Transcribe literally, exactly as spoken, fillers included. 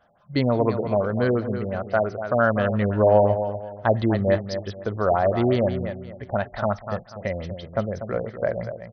being a little bit more removed and being outside of the firm in a new role, I do miss just the variety and the kind of constant change. It's something that's really exciting.